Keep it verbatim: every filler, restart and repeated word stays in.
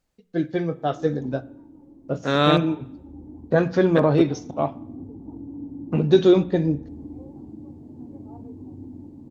في الفيلم بتاع سيفن ده. بس اه. كان كان فيلم رهيب الصراحة. مدته يمكن